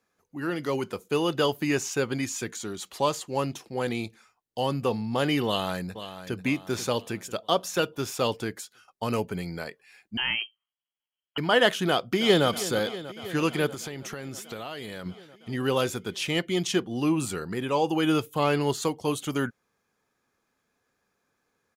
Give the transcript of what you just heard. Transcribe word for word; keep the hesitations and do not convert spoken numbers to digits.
We're going to go with the Philadelphia seventy-sixers plus one twenty on the money line, line to beat line, the Celtics, line. to upset the Celtics on opening night. It might actually not be an upset if you're looking at the same trends that I am, and you realize that the championship loser made it all the way to the finals, so close to their